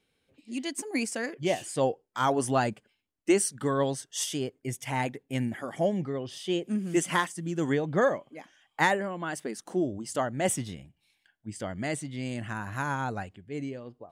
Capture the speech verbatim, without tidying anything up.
You did some research. Yeah, so I was like, this girl's shit is tagged in her homegirl's shit. Mm-hmm. This has to be the real girl. Yeah. Added her on MySpace. Cool. We start messaging. We start messaging. Ha ha. Like your videos. Blah